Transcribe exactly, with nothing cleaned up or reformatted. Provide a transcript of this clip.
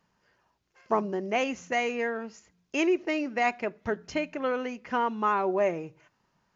from the naysayers, anything that could particularly come my way.